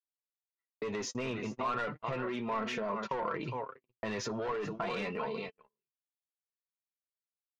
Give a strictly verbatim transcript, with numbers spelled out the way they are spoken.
It is named in honor of Henry Marshall Torrey and is awarded biannually.